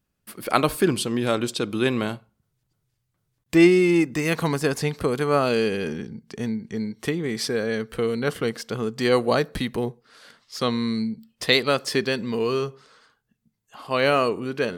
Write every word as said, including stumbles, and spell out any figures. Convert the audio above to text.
andre film, som I har lyst til at byde ind med? Det, det jeg kommer til at tænke på, det var øh, en, en tv-serie på Netflix, der hedder Dear White People, som taler til den måde højere uddannelse